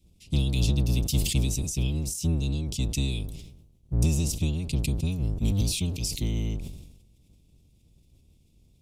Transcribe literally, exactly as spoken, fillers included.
Il a engagé des détectives privés. C'est, c'est vraiment le signe d'un homme qui était désespéré quelque part. Mais bien sûr, parce que